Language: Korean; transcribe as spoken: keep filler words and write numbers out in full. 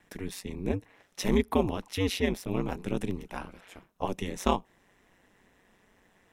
들을 수 있는 재밌고 멋진 씨엠송을 만들어 드립니다. 그렇죠. 어디에서?